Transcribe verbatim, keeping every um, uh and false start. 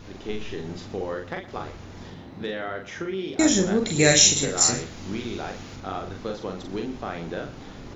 Где живут ящерицы?